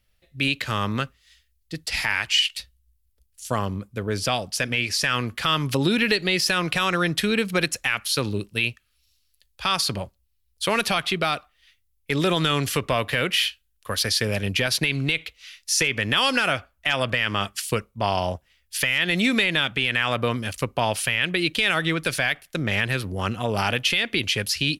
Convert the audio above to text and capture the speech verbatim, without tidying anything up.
become detached from the results. That may sound convoluted, it may sound counterintuitive, but it's absolutely possible. So I want to talk to you about a little-known football coach. Of course, I say that in jest, named Nick Saban. Now, I'm not an Alabama football fan, and you may not be an Alabama football fan, but you can't argue with the fact that the man has won a lot of championships. He